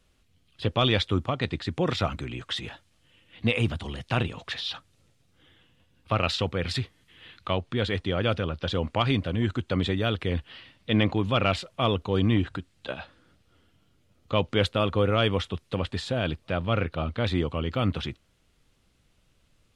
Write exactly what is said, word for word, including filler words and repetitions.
Se paljastui paketiksi porsaankyljyksiä. Ne eivät olleet tarjouksessa. Varas sopersi. Kauppias ehti ajatella, että se on pahinta nyyhkyttämisen jälkeen, ennen kuin varas alkoi nyyhkyttää. Kauppiasta alkoi raivostuttavasti säälittää varkaan käsi, joka oli kantosi